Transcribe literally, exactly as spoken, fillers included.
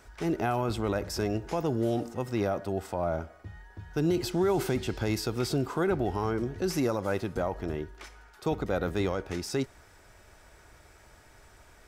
and hours relaxing by the warmth of the outdoor fire. The next real feature piece of this incredible home is the elevated balcony. Talk about a V I P seat.